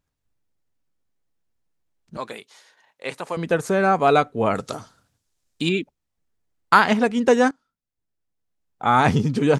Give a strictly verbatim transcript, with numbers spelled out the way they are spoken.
Ok, esta fue mi tercera, va la cuarta. Y... Ah, ¿es la quinta ya? Ay, yo ya,